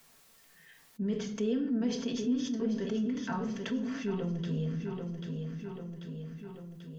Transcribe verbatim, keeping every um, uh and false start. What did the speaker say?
Mit dem möchte ich nicht unbedingt auf Tuchfühlung gehen.